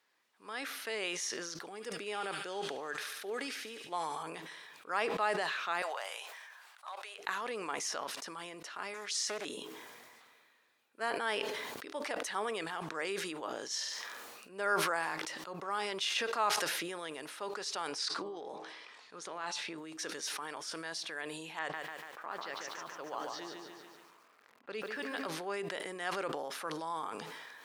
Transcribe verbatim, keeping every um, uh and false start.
My face is going to be on a billboard forty feet long, right by the highway. I'll be outing myself to my entire city. That night, people kept telling him how brave he was. Nerve-wracked, O'Brien shook off the feeling and focused on school. It was the last few weeks of his final semester, and he had, had, had projects out the wazoo. But he couldn't avoid the inevitable for long.